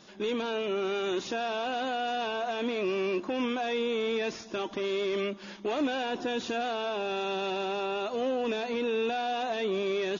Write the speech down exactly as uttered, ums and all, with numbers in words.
لمن شاء منكم أن يستقيم وما تشاءون إلا أن